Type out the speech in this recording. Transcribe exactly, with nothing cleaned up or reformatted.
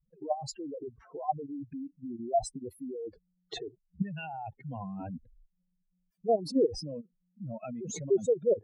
roster that would probably beat the rest of the field too. Nah, come on. No, I'm serious. No, no, I mean, they're, come they're on. so good.